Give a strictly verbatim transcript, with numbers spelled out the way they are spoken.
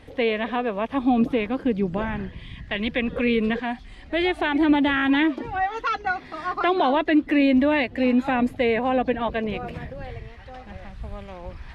สเตย์นะคะแบบว่าถ้าโฮมสเตย์ก็คืออยู่บ้านแต่นี่เป็นกรีนนะคะไม่ใช่ฟาร์มธรรมดานะต้องบอกว่าเป็นกรีนด้วยกรีนฟาร์มสเตย์เพราะเราเป็นออร์แกนิกนะคะเพราะว่าเรา